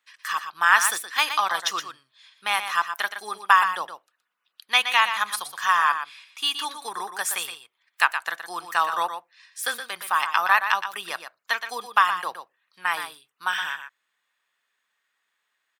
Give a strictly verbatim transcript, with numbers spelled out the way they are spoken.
ขับม้าศึกให้อรชุนแม่ทัพตระกูลปานดบในการทำสงครามที่ทุ่งกุรุเกษตรกับตระกูลเการบซึ่งเป็นฝ่ายเอารัดเอาเปรียบตระกูลปานดบในมหา